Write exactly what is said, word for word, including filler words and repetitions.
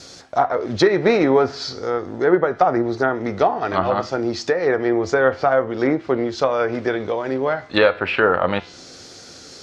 Uh, J V was, uh, everybody thought he was going to be gone, and uh-huh. all of a sudden he stayed. I mean, was there a sigh of relief when you saw that he didn't go anywhere? Yeah, for sure. I mean,